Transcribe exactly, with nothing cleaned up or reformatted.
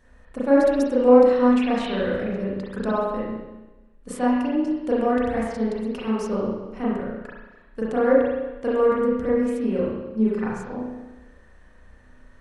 The first was the Lord High Treasurer of England, Godolphin. The second, the Lord President of the Council, Pembroke. The third, the Lord of the Privy Seal, Newcastle.